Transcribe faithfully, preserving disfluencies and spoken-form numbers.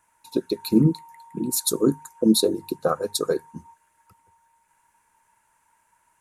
Der King lief zurück, um seine Gitarre zu retten.